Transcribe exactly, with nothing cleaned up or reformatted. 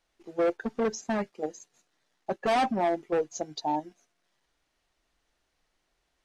There were a couple of cyclists, a gardener I employed sometimes.